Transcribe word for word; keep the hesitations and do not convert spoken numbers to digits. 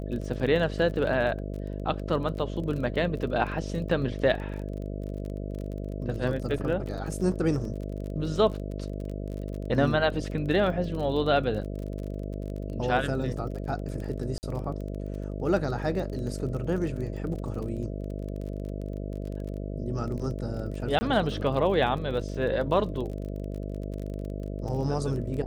السفرية نفسها تبقى أكتر ما أنت مبسوط بالمكان، بتبقى حاسس إن أنت مرتاح. أنت فاهم بالظبط، انا الفكرة؟ فاهمك، حاسس ان انت بينهم. بالظبط. إنما امم أنا في اسكندرية ما بحسش بالموضوع ده أبدا، مش هو عارف فعلا ليه. انت عندك حق في الحته دي الصراحه. واقول لك على حاجه، الاسكندرانيه مش بيحبوا الكهرويين، دي معلومه انت مش عارف يا عم أنا تعرفها مش ولا لا. كهراوي يا عم، بس برضو ما هو معظم اللي بيجي